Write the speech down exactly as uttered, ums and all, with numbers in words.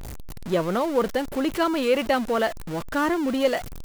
எவனோ ஒருத்தன் குளிக்காம ஏறிட்டான் போல, உக்கார முடியல.